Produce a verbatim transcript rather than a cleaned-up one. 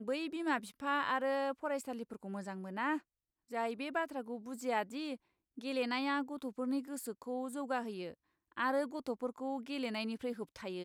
बै बिमा बिफा आरो फरायसालिफोरखौ मोजां मोना, जाय बे बाथ्राखौ बुजिया दि गेलेनाया गथ'फोरनि गोसोखौ जौगाहोयो आरो गथ'फोरखौ गेलेनायनिफ्राय होबथायो।